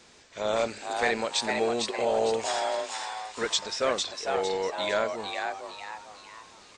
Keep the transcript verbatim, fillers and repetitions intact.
Um, very much in the mould of Richard the Third, or Iago.